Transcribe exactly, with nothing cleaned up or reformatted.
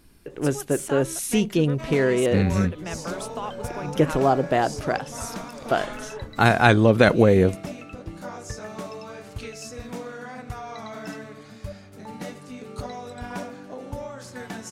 It was that the seeking period mm-hmm. gets a lot of bad press, but I, I love that way of